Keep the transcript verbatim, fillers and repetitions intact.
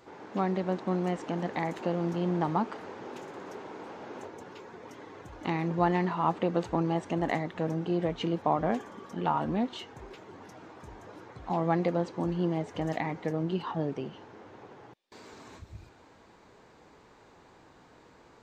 One tablespoon मैं इसके अंदर ऐड करूँगी नमक and one and half table spoon मैं इसके अंदर ऐड करूँगी रेड चिली पाउडर, लाल मिर्च, और वन टेबल स्पून ही मैं इसके अंदर ऐड करूँगी हल्दी।